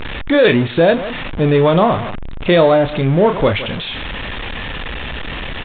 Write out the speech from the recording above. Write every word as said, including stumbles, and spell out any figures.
Good, he said, and they went on, Hale asking more questions.